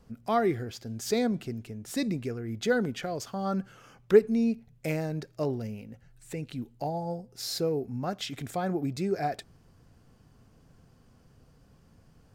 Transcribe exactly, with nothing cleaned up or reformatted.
Ari Hurston, Sam Kinkin, Sydney Guillory, Jeremy Charles Hahn, Brittany, and Elaine. Thank you all so much. You can find what we do at